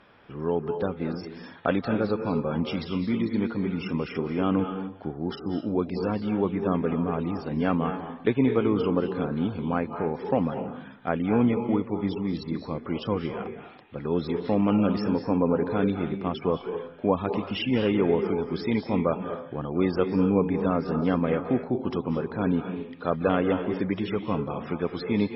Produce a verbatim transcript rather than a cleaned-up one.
Rob Davies alitangaza kwamba nchi hizo mbili zimekamilisha mashauriano kuhusu uagizaji wa bidhaa mbalimbali za nyama, lakini balozi wa Marekani Michael Froman alionya kuwepo vizuizi kwa Pretoria. Balozi Froman alisema kwamba Marekani ilipaswa kuwahakikishia raia wa Afrika Kusini kwamba wanaweza kununua bidhaa za nyama ya kuku kutoka Marekani kabla ya kuthibitisha kwamba Afrika Kusini